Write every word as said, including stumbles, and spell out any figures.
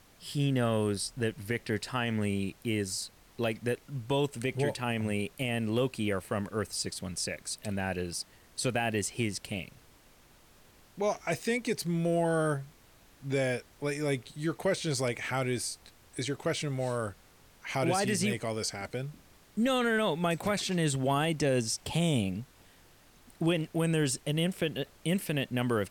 he knows that Victor Timely is like that. Both Victor well, Timely and Loki are from Earth six one six, and that is so that is his king. Well, I think it's more that like like your question is like how does is your question more how does, he, does he make all this happen? No, no, no. My question is why does Kang, when when there's an infinite infinite number of